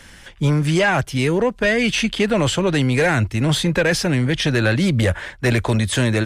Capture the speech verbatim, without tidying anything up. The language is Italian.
inviati europei ci chiedono solo dei migranti, non si interessano invece della Libia, delle condizioni del